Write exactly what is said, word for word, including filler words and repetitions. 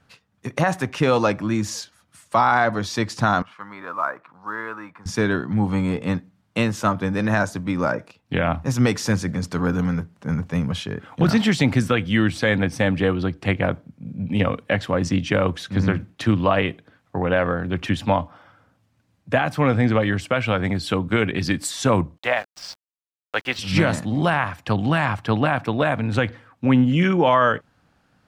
it has to kill like at least five or six times for me to like really consider moving it in in something. Then it has to be like, yeah, it has to make sense against the rhythm and the, and the theme of shit. Well, it's interesting because like you were saying that Sam J was like, take out, you know, X Y Z jokes because mm-hmm. they're too light or whatever, they're too small. That's one of the things about your special I think is so good is it's so dense. Like it's just Man. laugh to laugh to laugh to laugh. And it's like when you are